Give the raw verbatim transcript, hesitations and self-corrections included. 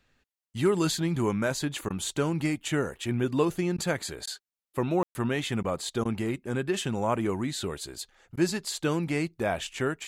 You're listening to a message from Stonegate Church in Midlothian, Texas. For more information about Stonegate and additional audio resources, visit stonegate dash church